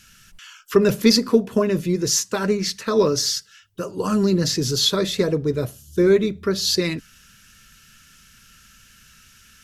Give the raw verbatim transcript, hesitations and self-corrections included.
From the physical point of view, the studies tell us that loneliness is associated with a thirty percent